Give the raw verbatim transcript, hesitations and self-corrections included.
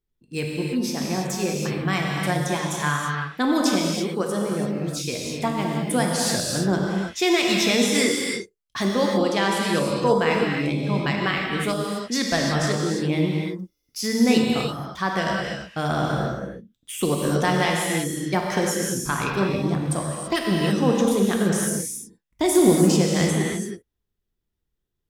也不必想要借买卖赚价差。那目前如果真的有余钱，你大概能赚什么呢？现在以前是很多国家是有购买五年以后买卖，比如说日本嘛是五年之内哦，它的呃所得大概是要课四十趴，也跟我们一样重，但五年后就剩下二十。但是我们显然是